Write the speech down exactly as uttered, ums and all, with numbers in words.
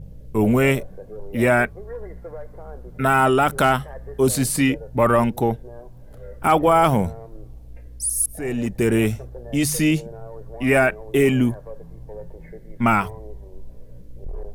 onwe ya n'alaka osisi kpọrọ nkụ. Agwọ ahụ selitere isi ya elu ma